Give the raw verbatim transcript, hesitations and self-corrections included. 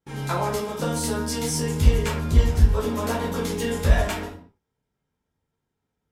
Àwọn ọmọ tó ń ṣe ọtí ń ṣe kéèké, orí mọ́lá ní kò ní dé bẹ́ẹ̀.